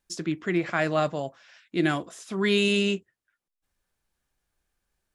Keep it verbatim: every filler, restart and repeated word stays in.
to be pretty high level, you know, three